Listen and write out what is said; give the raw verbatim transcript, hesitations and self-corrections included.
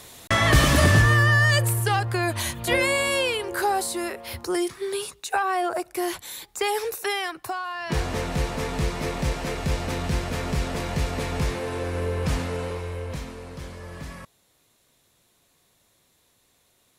Sucker, dream crusher, bleeding me dry like a damn vampire.